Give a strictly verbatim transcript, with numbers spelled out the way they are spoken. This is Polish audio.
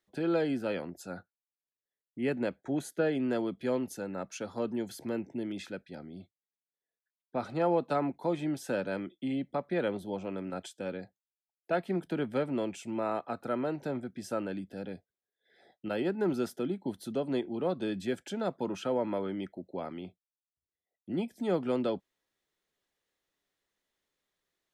Tyle i zające. Jedne puste, inne łypiące na przechodniów smętnymi ślepiami. Pachniało tam kozim serem i papierem złożonym na cztery. Takim, który wewnątrz ma atramentem wypisane litery. Na jednym ze stolików cudownej urody dziewczyna poruszała małymi kukłami. Nikt nie oglądał